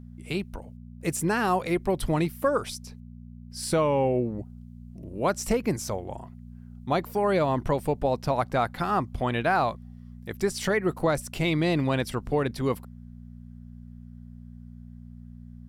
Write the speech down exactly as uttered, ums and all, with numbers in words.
April. It's now April twenty-first. So what's taking so long? Mike Florio on Pro Football Talk dot com pointed out, if this trade request came in when it's reported to have